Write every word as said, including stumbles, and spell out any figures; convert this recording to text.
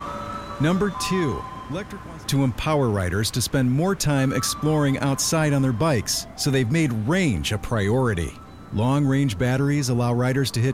Number two, Lectric wants to empower riders to spend more time exploring outside on their bikes, so they've made range a priority. Long-range batteries allow riders to hit